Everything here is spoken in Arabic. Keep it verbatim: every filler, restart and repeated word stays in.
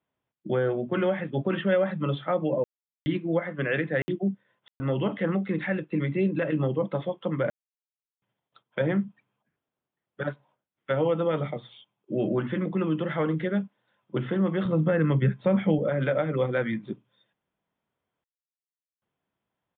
و وكل واحد وكل شوية واحد من أصحابه أو ييجوا، واحد من عيلتها ييجوا، الموضوع كان ممكن يتحل بكلمتين، لأ الموضوع تفاقم بقى فاهم؟ بس، فهو ده بقى اللي حصل، و والفيلم كلّه بيدور حوالين كده، والفيلم بيخلص بقى لمّا بيتصالحوا وأهل أهله وأهلها بينزلوا.